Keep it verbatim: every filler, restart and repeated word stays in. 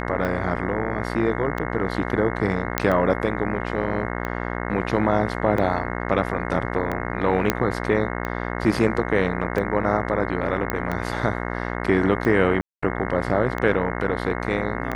para dejarlo así de golpe, pero sí creo que, que ahora tengo mucho, mucho más para, para afrontar todo. Lo único es que sí siento que no tengo nada para ayudar a los demás, que es lo que hoy me preocupa, ¿sabes? Pero, pero sé que,